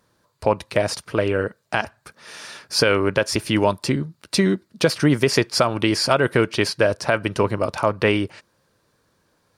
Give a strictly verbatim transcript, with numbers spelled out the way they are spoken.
podcast player app. So that's if you want to to just revisit some of these other coaches that have been talking about how they